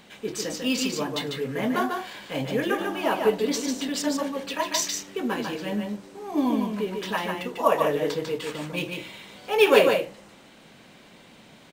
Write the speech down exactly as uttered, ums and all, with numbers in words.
It's an easy one to remember, and you look me up and listen to some of the tracks. You might even hmm, be inclined to order a little bit from me. Anyway,